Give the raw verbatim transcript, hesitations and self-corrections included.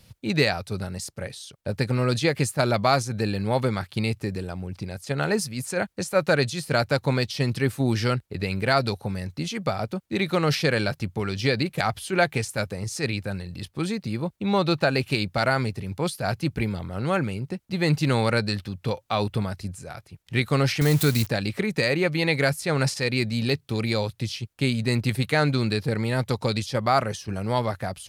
ideato da Nespresso. La tecnologia che sta alla base delle nuove macchinette della multinazionale svizzera è stata registrata come Centrifusion ed è in grado, come anticipato, di riconoscere la tipologia di capsula che è stata inserita nel dispositivo in modo tale che i parametri impostati prima manualmente diventino ora del tutto automatizzati. Il riconoscimento di tali criteri avviene grazie a una serie di lettori ottici che, identificando un determinato codice a barre sulla nuova capsula